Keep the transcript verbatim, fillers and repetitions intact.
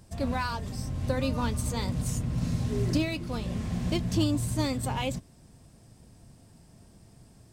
Rob's, thirty-one cents. Dairy Queen, fifteen cents. Ice